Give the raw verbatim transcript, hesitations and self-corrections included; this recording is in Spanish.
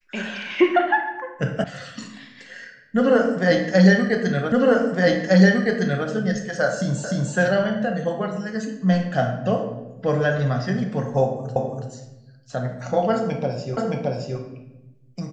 No, pero hay, hay algo que tener razón. No, pero hay, hay algo que tener razón y es que, o sea, sin- sinceramente, a mí Hogwarts Legacy me encantó por la animación y por Hogwarts. Hogwarts. O sea, me- Hogwarts me pareció, me pareció